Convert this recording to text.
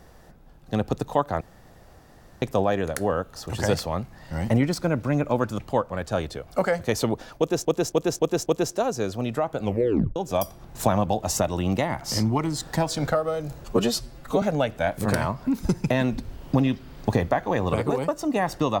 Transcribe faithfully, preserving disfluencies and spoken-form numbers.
I'm going to put the cork on. Take the lighter that works, which okay. is this one, right. and you're just going to bring it over to the port when I tell you to. Okay. Okay. So what this, what this, what this, what this, what this does is, when you drop it in the water, it builds up flammable acetylene gas. And what is calcium carbide? Well, just go ahead and light that for okay. now. And when you, okay, back away a little back bit. Let, let some gas build up.